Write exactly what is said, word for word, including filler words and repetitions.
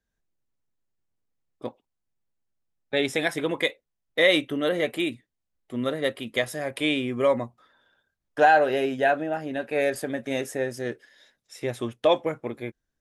Co- Me dicen así como que, hey, tú no eres de aquí, tú no eres de aquí, ¿qué haces aquí? Y broma. Claro, y ahí ya me imagino que él se metía, se, se, se asustó, pues, porque